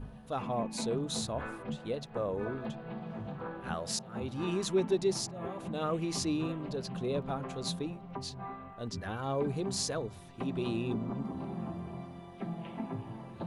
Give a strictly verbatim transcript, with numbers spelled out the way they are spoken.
of a heart so soft yet bold. Alcides with the distaff, now he seemed at Cleopatra's feet, and now himself he beamed.